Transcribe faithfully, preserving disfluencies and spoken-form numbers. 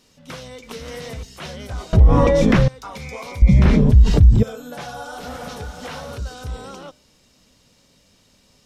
Your love.